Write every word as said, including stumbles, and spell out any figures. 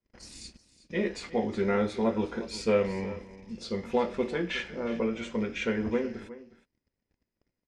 it. What we'll do now is we'll have a look at some some flight footage, uh, but I just wanted to show you the wing.